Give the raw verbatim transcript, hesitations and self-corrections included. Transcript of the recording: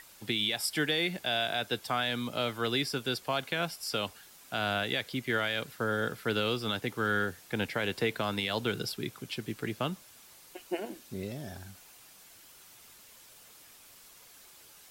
will be yesterday uh, at the time of release of this podcast. So uh, yeah, keep your eye out for, for those. And I think we're going to try to take on the Elder this week, which should be pretty fun. Mm-hmm. Yeah.